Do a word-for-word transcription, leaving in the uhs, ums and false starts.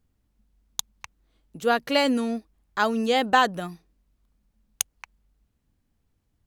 Juaklenu au nyi badan.